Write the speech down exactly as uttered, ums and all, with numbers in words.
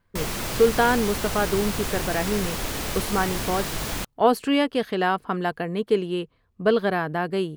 سلطان مصطفی دوم کی سربراہی میں عثمانی فوج آسٹریا کے خلاف حملہ کرنے کے لیے بلغراد آ گئی ۔